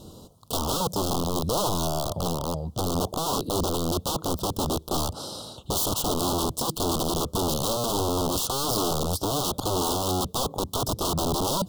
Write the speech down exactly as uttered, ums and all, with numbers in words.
En fait, les gars, on, on parle beaucoup, et dans l'époque, en fait, avec euh, les chercheurs génétiques, ils développaient bien les choses, on se dit, après une époque où tout était abandonné,